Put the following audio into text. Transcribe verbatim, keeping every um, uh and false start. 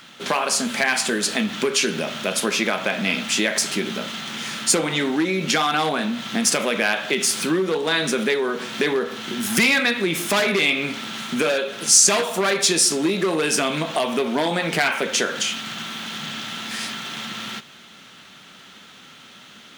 Protestant pastors and butchered them. That's where she got that name. She executed them. So when you read John Owen and stuff like that, it's through the lens of they were they were vehemently fighting the self-righteous legalism of the Roman Catholic Church.